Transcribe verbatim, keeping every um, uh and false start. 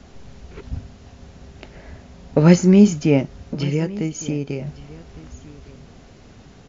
возмездие девятая серия